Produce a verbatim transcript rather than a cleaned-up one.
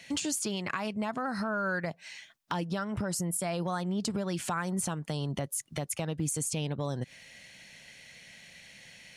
Interesting. I had never heard a young person say, well, I need to really find something that's that's going to be sustainable in the